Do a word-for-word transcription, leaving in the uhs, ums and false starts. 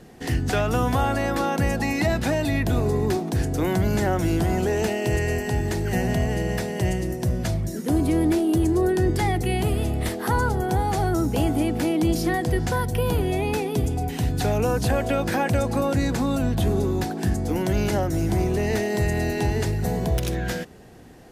চলো মানে মানে দিয়ে ফেলি ডুব তুমি আমি মিলে, দুজনেই মনটাকে বেঁধে ফেলি সাত পাকে। চলো ছোট খাটো করি ভুল চুক তুমি আমি মিলে।